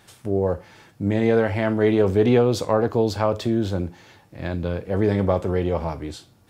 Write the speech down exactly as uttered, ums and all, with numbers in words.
for many other ham radio videos, articles, how-tos, and, and uh, everything about the radio hobbies.